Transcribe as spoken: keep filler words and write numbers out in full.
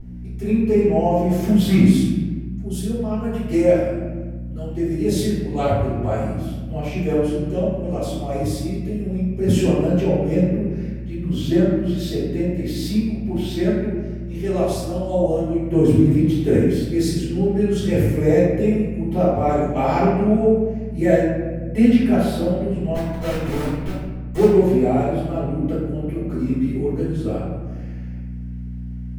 e trinta e nove fuzis. Fuzil é uma arma de guerra, não deveria circular pelo país. Nós tivemos, então, com relação a esse item, um impressionante aumento de duzentos e setenta e cinco por cento em relação ao ano de dois mil e vinte e três. Esses números refletem o trabalho árduo e a dedicação dos nossos rodoviários na luta contra o crime organizado.